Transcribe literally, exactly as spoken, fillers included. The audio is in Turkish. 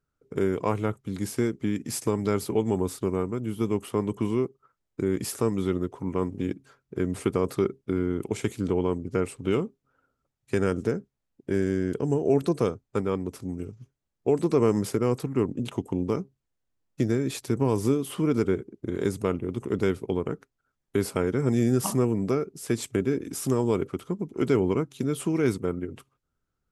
e, ahlak bilgisi bir İslam dersi olmamasına rağmen yüzde doksan dokuzu e, İslam üzerine kurulan bir e, müfredatı e, o şekilde olan bir ders oluyor genelde. E, ama orada da hani anlatılmıyor. Orada da ben mesela hatırlıyorum ilkokulda yine işte bazı sureleri e, ezberliyorduk ödev olarak vesaire. Hani yine sınavında seçmeli sınavlar yapıyorduk ama ödev olarak yine sure ezberliyorduk.